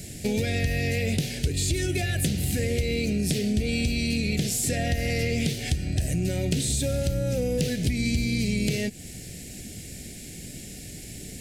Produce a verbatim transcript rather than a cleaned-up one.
Way, but you got some things you need to say, and I was so